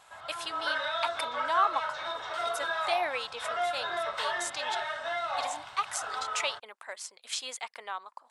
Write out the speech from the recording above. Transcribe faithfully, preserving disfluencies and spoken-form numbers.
If you mean economical, it's a very different thing from being stingy. It is an excellent trait in a person if she is economical.